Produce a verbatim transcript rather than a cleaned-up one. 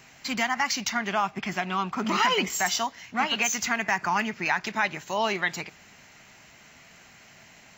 You're done. I've actually turned it off because I know I'm cooking right. something special. Right. You forget to turn it back on. You're preoccupied. You're full. You're ready to take it.